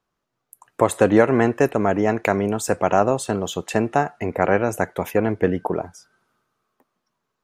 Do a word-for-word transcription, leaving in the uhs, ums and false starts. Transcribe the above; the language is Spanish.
Posteriormente tomarían caminos separados en los ochenta en carreras de actuación en películas.